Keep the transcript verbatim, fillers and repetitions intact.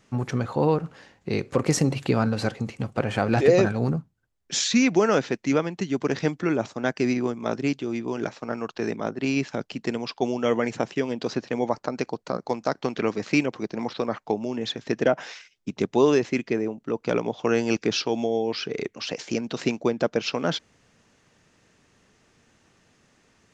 mucho mejor? Eh, ¿por qué sentís que van los argentinos para allá? ¿Hablaste con Eh, alguno? Sí, bueno, efectivamente, yo, por ejemplo, en la zona que vivo en Madrid, yo vivo en la zona norte de Madrid, aquí tenemos como una urbanización, entonces tenemos bastante conta- contacto entre los vecinos porque tenemos zonas comunes, etcétera, y te puedo decir que de un bloque a lo mejor en el que somos, eh, no sé, ciento cincuenta personas,